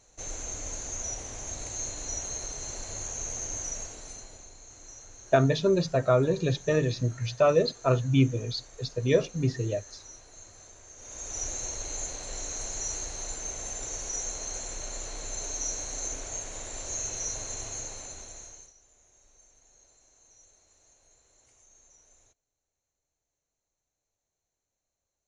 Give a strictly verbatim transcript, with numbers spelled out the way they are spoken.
També són destacables les pedres incrustades als vidres exteriors bisellats.